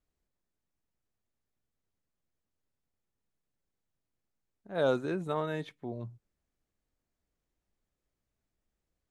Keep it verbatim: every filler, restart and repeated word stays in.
É, às vezes não, né? Tipo,